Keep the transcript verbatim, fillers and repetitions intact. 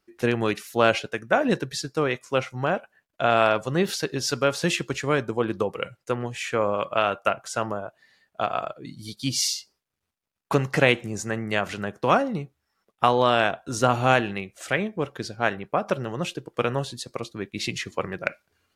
підтримують Флеш і так далі, то після того, як Флеш вмер, вони все, себе все ще почувають доволі добре. Тому що, так, саме якісь конкретні знання вже не актуальні, але загальний фреймворк і загальні паттерни, воно ж типу переноситься просто в якійсь іншій формі далі.